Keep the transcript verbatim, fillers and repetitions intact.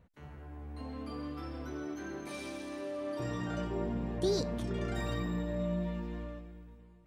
Beak.